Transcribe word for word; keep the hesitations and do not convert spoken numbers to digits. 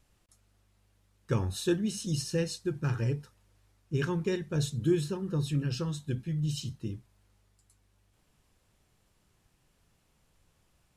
Quand celui-ci cesse de paraître, Erangel passe deux ans dans une agence de publicité.